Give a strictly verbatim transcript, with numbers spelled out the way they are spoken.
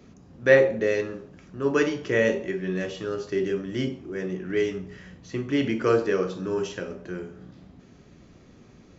Back then nobody cared if the National Stadium leaked when IT rained simply because there was no shelter